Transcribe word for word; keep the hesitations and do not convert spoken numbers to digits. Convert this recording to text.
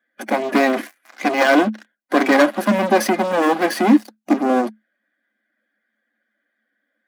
bastante genial, porque era justamente así como vos decís, tipo,